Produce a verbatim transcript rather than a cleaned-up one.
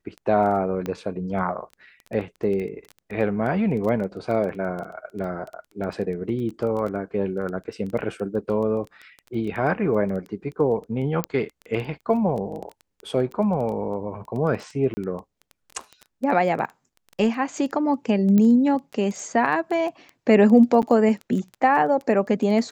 despistado, el desaliñado. Este, Hermione, bueno, tú sabes, la, la, la cerebrito, la que, la que siempre resuelve todo. Y Harry, bueno, el típico niño que es, es como, soy como, ¿cómo decirlo? Ya va, ya va. Es así como que el niño que sabe, pero es un poco despistado, pero que tiene